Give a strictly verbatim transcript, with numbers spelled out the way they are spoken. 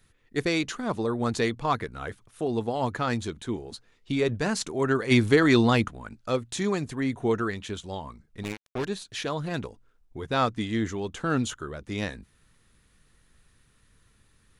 If a traveler wants a pocket knife full of all kinds of tools, he had best order a very light one of two and three quarter inches long in a tortoise shell handle without the usual turn screw at the end.